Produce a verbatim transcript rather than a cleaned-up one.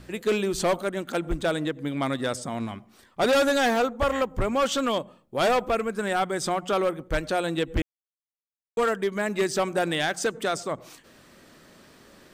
Medical leave సౌకర్యం కల్పించాలని చెప్పి మీకు మనం చేస్తూ ఉన్నాం. అదేవిధంగా హెల్పర్ల ప్రమోషన్ వయో పరిమితిని యాభై సంవత్సరాల వరకు పెంచాలని చెప్పి కూడా డిమాండ్ చేసాం. దాన్ని యాక్సెప్ట్ చేస్తాం.